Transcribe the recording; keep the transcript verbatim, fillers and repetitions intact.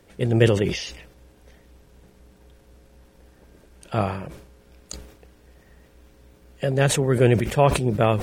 in the Middle East. Uh, and that's what we're going to be talking about